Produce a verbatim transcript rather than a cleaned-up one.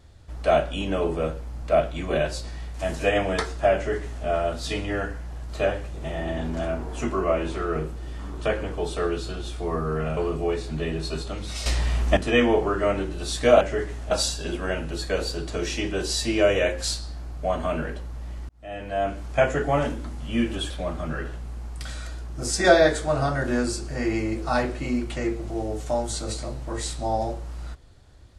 dot e nova dot u s. And today I'm with Patrick, uh, Senior Tech and uh, Supervisor of Technical Services for uh, Nova Voice and Data Systems. And today what we're going to discuss, Patrick, is we're going to discuss the Toshiba C I X one hundred. And um, Patrick, why don't you just one hundred? The C I X one hundred is a I P capable phone system for small